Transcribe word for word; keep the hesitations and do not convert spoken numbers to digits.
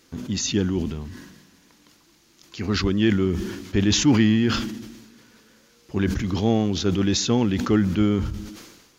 ici à Lourdes, qui rejoignait le Pélé Sourire. Pour les plus grands adolescents, l'école de